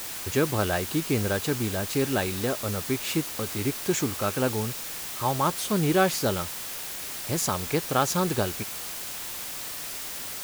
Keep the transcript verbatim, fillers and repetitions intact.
म्हज्या भलायकी केंद्राच्या बिलाचेर लायिल्ल्या अनपेक्षीत अतिरिक्त शुल्काक लागून हांव मातसो निराश जालां. हें सामकें त्रासांत घालपी.